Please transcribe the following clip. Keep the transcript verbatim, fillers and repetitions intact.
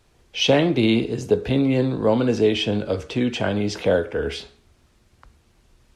Shangdi is the pinyin romanization of two Chinese characters.